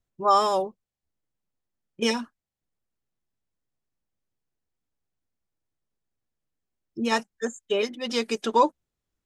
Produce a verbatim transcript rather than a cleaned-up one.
Wow. Ja, ja, das Geld wird ja gedruckt.